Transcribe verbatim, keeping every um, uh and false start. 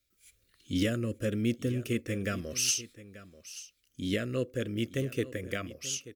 Ya no permiten que tengamos. Ya no permiten que tengamos.